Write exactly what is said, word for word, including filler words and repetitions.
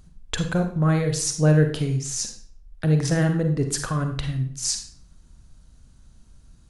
took up Meyer's letter case and examined its contents.